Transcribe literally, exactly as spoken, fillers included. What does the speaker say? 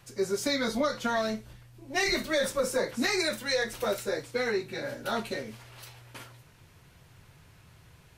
is the same as what, Charlie? Negative three x plus six. Negative three x plus six. Very good. Okay.